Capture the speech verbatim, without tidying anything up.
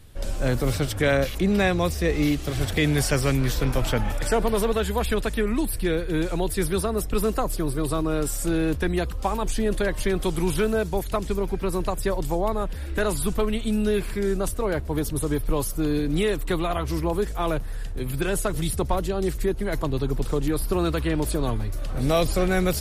troszeczkę inne emocje i troszeczkę inny sezon niż ten poprzedni. Chciałem pana zapytać właśnie o takie ludzkie emocje związane z prezentacją, związane z tym, jak pana przyjęto, jak przyjęto drużynę, bo w tamtym roku prezentacja odwołana, teraz w zupełnie innych nastrojach, powiedzmy sobie wprost, nie w kewlarach żużlowych, ale w dresach w listopadzie, a nie w kwietniu. Jak pan do tego podchodzi od strony takiej emocjonalnej? No od strony emocjonalnej